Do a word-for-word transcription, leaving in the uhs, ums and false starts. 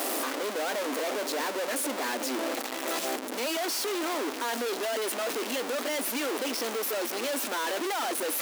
melhor a entrega de água na cidade. Meia Chuyu, a melhor esmalteria do Brasil, deixando suas unhas maravilhosas.